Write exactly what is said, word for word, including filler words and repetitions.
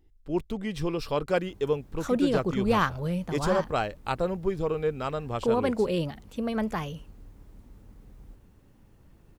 Portuguese হল সরকারি এবং প্রকৃত জাতীয় ভাষা। এছাড়া প্রায় আটানব্বই ধরনের নানান ভাষা রয়েছে।